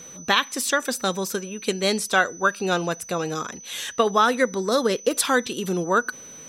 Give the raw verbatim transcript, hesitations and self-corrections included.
back to surface level so that you can then start working on what's going on. But while you're below it, it's hard to even work